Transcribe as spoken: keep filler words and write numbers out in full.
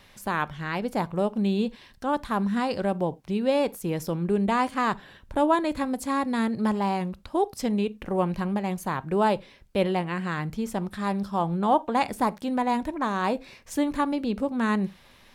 สาบหายไปจากโลกนี้ก็ทำให้ระบบนิเวศเสียสมดุลได้ค่ะเพราะว่าในธรรมชาตินั้นแมลงทุกชนิดรวมทั้งแมลงสาบด้วยเป็นแหล่งอาหารที่สำคัญของนกและสัตว์กินแมลงทั้งหลายซึ่งถ้าไม่มีพวกมัน